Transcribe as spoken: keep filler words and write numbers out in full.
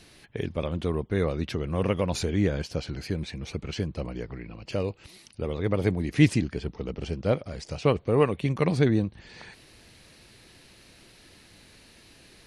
El Parlamento Europeo ha dicho que no reconocería estas elecciones si no se presenta María Corina Machado. La verdad que parece muy difícil que se pueda presentar a estas horas. Pero bueno, quien conoce bien